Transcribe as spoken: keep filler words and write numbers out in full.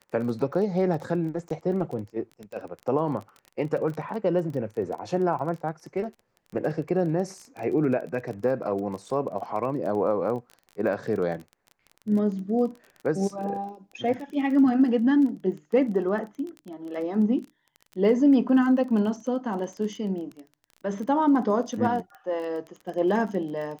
فالمصداقيه هي اللي هتخلي الناس تحترمك وانت تنتخبك، طالما انت قلت حاجه لازم تنفذها، عشان لو عملت عكس كده من الاخر كده الناس هيقولوا لا ده كذاب او نصاب او حرامي او او او الى اخره يعني. مظبوط. بس وشايفه في حاجه مهمه جدا بالذات دلوقتي يعني الايام دي، لازم يكون عندك منصات على السوشيال ميديا، بس طبعا ما تقعدش بقى مم. ت- تستغلها في ال-